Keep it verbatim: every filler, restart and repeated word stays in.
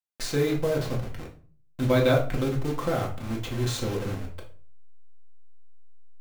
save philosophically, and by that political craft in which he was so eminent.